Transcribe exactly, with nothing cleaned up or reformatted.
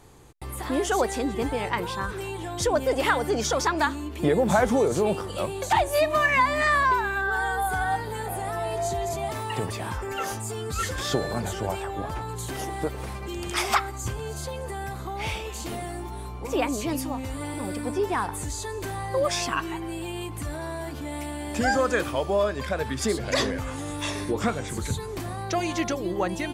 您说我前几天被人暗杀，是我自己害我自己受伤的，也不排除有这种可能。太欺负人了！对不起啊，是我刚才说话太过了。这，既然你认错，那我就不计较了。多傻呀！听说这陶波你看得比信里还重要，我看看是不是真的。周一至周五晚间。